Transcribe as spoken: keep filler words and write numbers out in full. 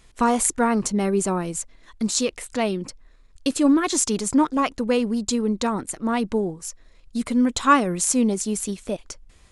Fire sprang to Mary's eyes, and she exclaimed, "If your Majesty does not like the way we do and dance at my balls, you can retire as soon as you see fit."